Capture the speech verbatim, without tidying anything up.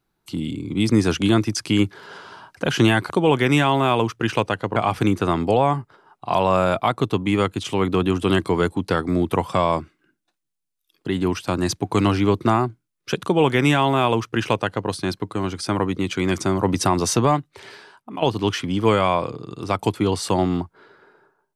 taký biznis až gigantický. Takže nejak, ako bolo geniálne, ale už prišla taká afinita tam bola. Ale ako to býva, keď človek dojde už do nejakého veku, tak mu trocha príde už tá nespokojnosť životná. Všetko bolo geniálne, ale už prišla taká proste nespokojnosť, že chcem robiť niečo iné, chcem robiť sám za seba. A malo to dlhší vývoj a zakotvil som